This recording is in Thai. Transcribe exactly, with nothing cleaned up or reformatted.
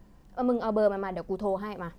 เออมึงเอาเบอร์มันมาเดี๋ยวกูโทรให้มา